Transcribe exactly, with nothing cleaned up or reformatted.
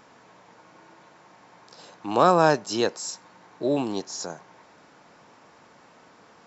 молодец умница